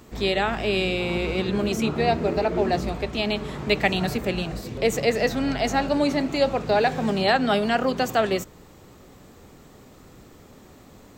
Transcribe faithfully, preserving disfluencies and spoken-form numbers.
quiera eh, el municipio de acuerdo a la población que tiene de caninos y felinos. Es, es, es, un, es algo muy sentido por toda la comunidad, no hay una ruta establecida.